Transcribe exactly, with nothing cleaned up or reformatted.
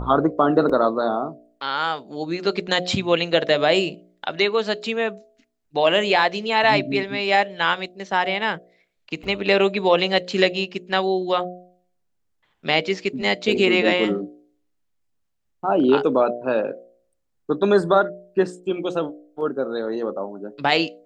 हार्दिक पांड्या तो करा था यहाँ। हाँ वो भी तो कितना अच्छी बॉलिंग करता है भाई। अब देखो सच्ची में बॉलर याद ही नहीं आ रहा जी जी आईपीएल में जी। यार, नाम इतने सारे हैं ना। कितने प्लेयरों की बॉलिंग अच्छी लगी, कितना वो हुआ, मैचेस कितने अच्छे बिल्कुल खेले गए बिल्कुल। हैं। हाँ ये आ, तो बात है। तो तुम इस बार किस टीम को सपोर्ट कर रहे हो ये बताओ मुझे। भाई